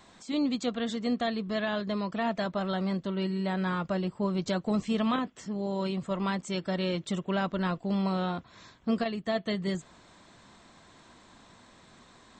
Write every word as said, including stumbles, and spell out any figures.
Vicepreședinta liberal-democrată a Parlamentului, Liliana Palihovici, a confirmat o informație care circula până acum în calitate de